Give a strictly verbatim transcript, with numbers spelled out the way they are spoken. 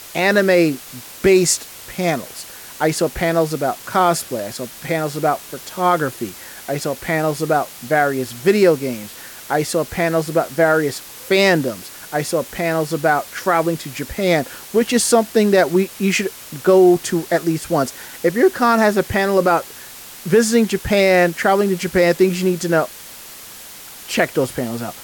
anime-based panels. I saw panels about cosplay. I saw panels about photography. I saw panels about various video games. I saw panels about various fandoms. I saw panels about traveling to Japan, which is something that we you should go to at least once. If your con has a panel about visiting Japan, traveling to Japan, things you need to know, check those panels out.